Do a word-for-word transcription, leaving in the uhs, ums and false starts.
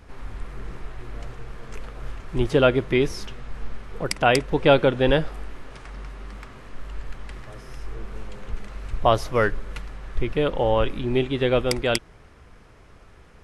नीचे लाके पेस्ट और टाइप को क्या कर देना है, पासवर्ड, ठीक है। और ईमेल की जगह पे हम क्या